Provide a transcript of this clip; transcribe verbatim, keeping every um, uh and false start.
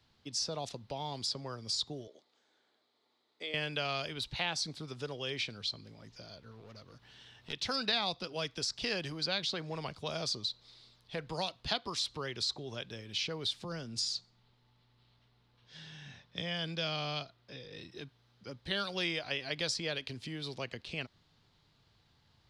he'd set off a bomb somewhere in the school. And uh, it was passing through the ventilation or something like that or whatever. It turned out that, like, this kid who was actually in one of my classes had brought pepper spray to school that day to show his friends. And uh, it, apparently, I, I guess he had it confused with, like, a can of